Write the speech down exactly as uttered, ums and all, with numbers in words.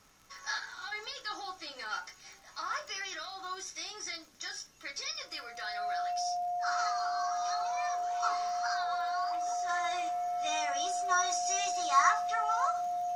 I made the whole thing up. I buried all those things and just pretended they were dino relics. Oh, so there is no Susie after all?